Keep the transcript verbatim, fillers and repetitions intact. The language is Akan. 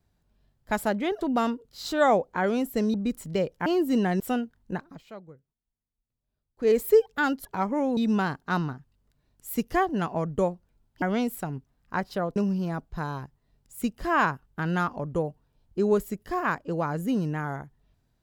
Kasadwento bam kyerɛw arensɛm yi bi te dɛ arenzi na nten na ahwɛgor. Kwesi ant ahorow yi ma ama. Sika na ɔdɔ arensam akyerɛw ne ho hia paa. Sika ana ɔdɔ. Ewo sika a ewo adze nyinara.